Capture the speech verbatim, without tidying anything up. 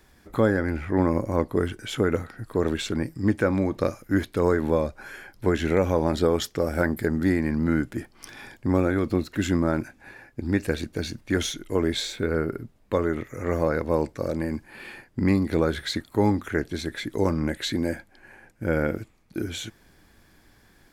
Kajamin runo alkoi soida korvissani, mitä muuta yhtä oivaa voisi rahallansa ostaa hänken viinin myypi. Niin mä olen joutunut kysymään, että mitä sitä sitten, jos olisi paljon rahaa ja valtaa, niin minkälaiseksi konkreettiseksi onneksi ne